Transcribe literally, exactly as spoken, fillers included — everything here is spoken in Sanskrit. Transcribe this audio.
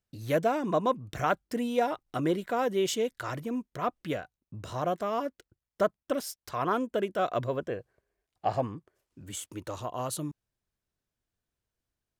यदा मम भ्रात्रीया अमेरिकादेशे कार्यं प्राप्य भारतात् तत्र स्थानान्तरिता अभवत् अहं विस्मितः आसम्।